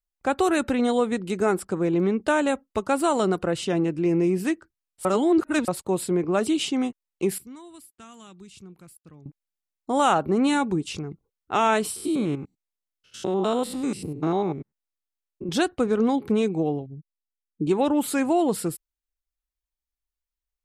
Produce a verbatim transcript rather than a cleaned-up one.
которое приняло вид гигантского элементаля, показало на прощание длинный язык с раскосыми глазищами и снова стало обычным костром. Ладно, не обычным, а синим. Джет повернул к ней голову. Его русые волосы